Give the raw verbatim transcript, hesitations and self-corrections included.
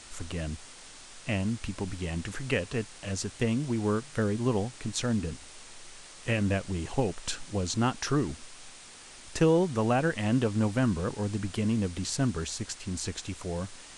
again, and people began to forget it as a thing we were very little concerned in, and that we hoped was not true, till the latter end of November or the beginning of December sixteen sixty-four,